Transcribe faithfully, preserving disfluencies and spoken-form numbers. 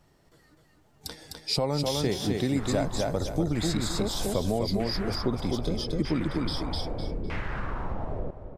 Solen ser utilitzats per publicistes, famosos, esportistes i polítics.